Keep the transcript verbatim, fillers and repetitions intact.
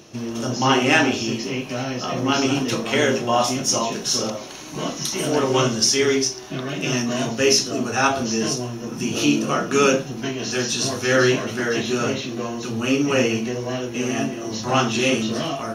Miami Heat. Uh, Miami Heat took care of the Boston Celtics uh, four to one in the series, and you know, basically what happened is the Heat are good. They're just very, very good. Dwayne Wade and LeBron James are